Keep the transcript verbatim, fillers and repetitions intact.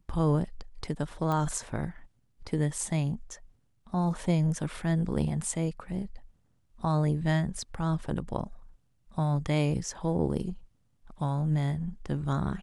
poet to the philosopher to the saint, all things are friendly and sacred, all events profitable, all days holy, all men divine.